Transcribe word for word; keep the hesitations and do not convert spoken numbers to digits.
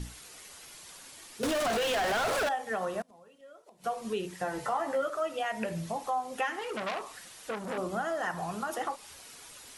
Nhưng mà bây giờ lớn lên rồi, mỗi đứa một công việc, rồi có đứa có gia đình, có con cái nữa, thường thường á là bọn nó sẽ không